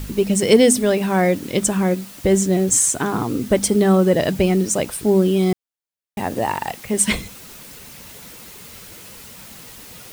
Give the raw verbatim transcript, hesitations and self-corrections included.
because it is really hard. It's a hard business, um, but to know that a band is like fully in, have that, because